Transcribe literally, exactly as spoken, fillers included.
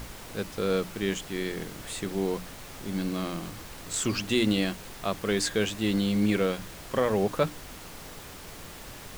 Это прежде всего именно суждение о происхождении мира пророка.